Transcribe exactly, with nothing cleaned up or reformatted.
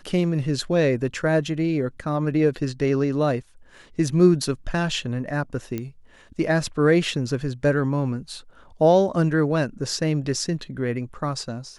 came in his way, the tragedy or comedy of his daily life, his moods of passion and apathy, the aspirations of his better moments, all underwent the same disintegrating process.